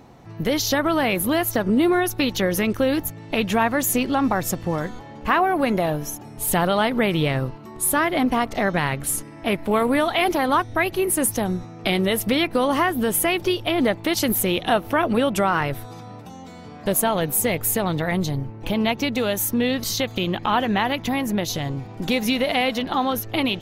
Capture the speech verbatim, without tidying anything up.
This Chevrolet's list of numerous features includes a driver's seat lumbar support, power windows, satellite radio, side impact airbags, a four-wheel anti-lock braking system, and this vehicle has the safety and efficiency of front-wheel drive. The solid six-cylinder engine, connected to a smooth shifting automatic transmission, gives you the edge in almost any